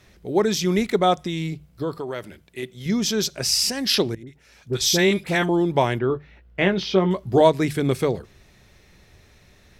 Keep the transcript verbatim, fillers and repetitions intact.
But what is unique about the Gurkha Revenant? It uses essentially the same Cameroon binder and some broadleaf in the filler.